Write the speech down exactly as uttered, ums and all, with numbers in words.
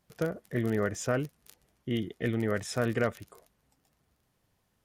El Universal y El Universal Gráfico.